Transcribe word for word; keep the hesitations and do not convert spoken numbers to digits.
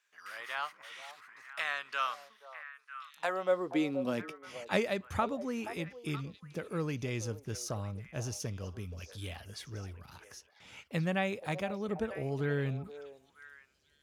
right, Al? And um, I remember being like, I, I probably in, in the early days of this song as a single being like, yeah, this really rocks. And then I, I got a little bit older and